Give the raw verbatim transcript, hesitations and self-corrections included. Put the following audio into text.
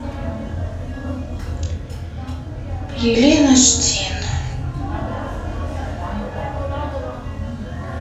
елена штин